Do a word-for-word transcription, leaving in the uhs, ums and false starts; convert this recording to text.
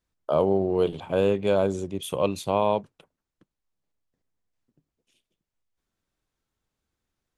أول حاجة عايز أجيب سؤال صعب.